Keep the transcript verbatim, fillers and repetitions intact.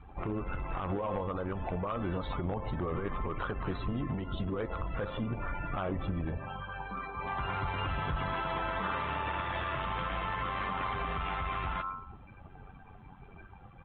peut avoir dans un avion de combat des instruments qui doivent être très précis, mais qui doivent être faciles à utiliser.